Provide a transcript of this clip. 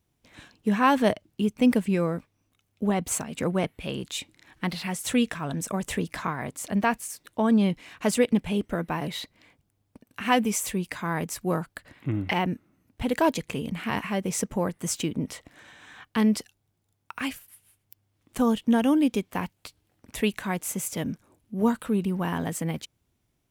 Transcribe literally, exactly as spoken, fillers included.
You have a, you think of your website, your web page, and it has three columns or three cards. And that's, Anya has written a paper about how these three cards work mm. um, pedagogically and how, how they support the student. And I f- thought not only did that three card system work really well as an education,